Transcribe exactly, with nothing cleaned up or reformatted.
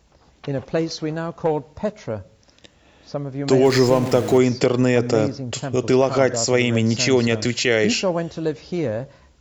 Тоже вам такой интернет, а ты лагать своими ничего не отвечаешь.